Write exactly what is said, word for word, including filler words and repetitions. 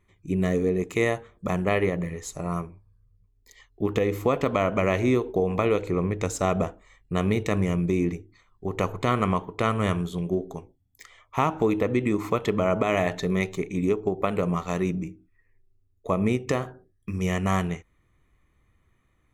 inayoelekea bandari ya Dar es Salaam. Utaifuata barabara hiyo kwa umbali wa kilomita saba na mita mia mbili. Utakutana na makutano ya mzunguko. Hapo itabidi ufuate barabara ya Temeke iliyopo upande wa magharibi kwa mita mia nane.